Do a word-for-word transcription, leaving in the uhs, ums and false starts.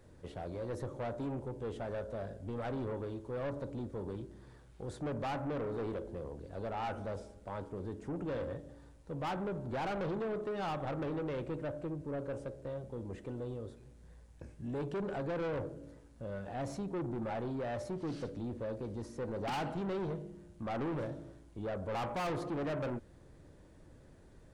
पेश आ गया। जैसे ख्वातीन को पेश आ जाता है, बीमारी हो गई, कोई और तकलीफ हो गई, उसमें बाद में रोजे ही रखने होंगे। अगर आठ दस पाँच रोजे छूट गए हैं तो बाद में ग्यारह महीने होते हैं, आप हर महीने में एक एक रख के भी पूरा कर सकते हैं, कोई मुश्किल नहीं है उसमें। लेकिन अगर ऐसी कोई बीमारी या ऐसी कोई तकलीफ है कि जिससे निजात ही नहीं है, मालूम है, या बुढ़ापा उसकी वजह बन